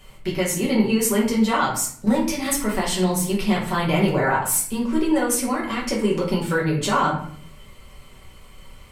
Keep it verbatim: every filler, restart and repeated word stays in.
Because you didn't use LinkedIn Jobs. LinkedIn has professionals you can't find anywhere else, including those who aren't actively looking for a new job,